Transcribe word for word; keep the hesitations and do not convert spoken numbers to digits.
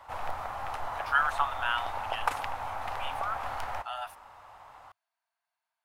Contreras on the mound against Weaver. Uh,